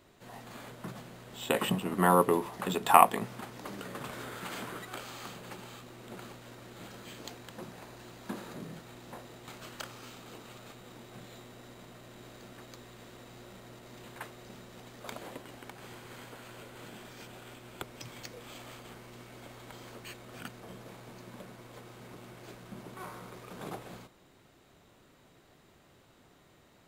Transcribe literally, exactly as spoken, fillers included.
sections of marabou as a topping.